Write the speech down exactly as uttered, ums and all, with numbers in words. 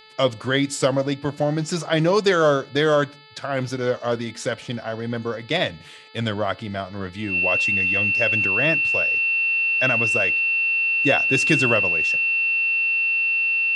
of great summer league performances. I know there are there are times that are, are the exception. I remember again in the Rocky Mountain Review watching a young Kevin Durant play, and I was like, yeah, this kid's a revelation.